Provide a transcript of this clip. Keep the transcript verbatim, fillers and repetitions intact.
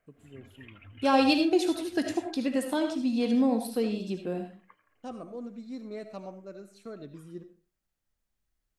otuz olsun mu? Ya yirmi beş otuz da çok gibi de sanki bir yirmi olsa iyi gibi. Tamam, onu bir yirmiye tamamlarız. Şöyle biz yirmi